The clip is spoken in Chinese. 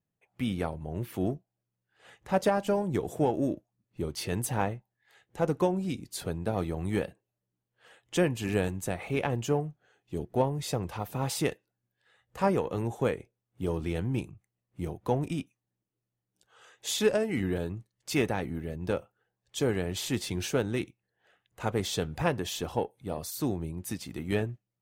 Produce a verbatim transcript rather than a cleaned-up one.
必要蒙福。他家中有货物，有钱财，他的公义存到永远。正直人在黑暗中有光向他发现，他有恩惠，有怜悯，有公义。施恩与人，借贷与人的，这人事情顺利，他被审判的时候要诉明自己的冤。